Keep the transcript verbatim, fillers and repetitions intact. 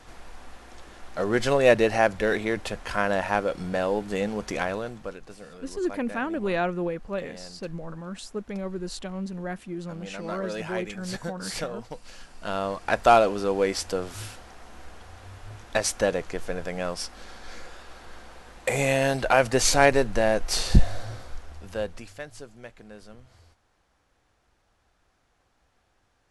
Originally, I did have dirt here to kind of have it meld in with the island, but it doesn't really This look is a like confoundedly out-of-the-way place, and said Mortimer, slipping over the stones and refuse on I mean, the shore I'm not really as the boy hiding, turned the corner. So, uh, I thought it was a waste of aesthetic, if anything else. And I've decided that the defensive mechanism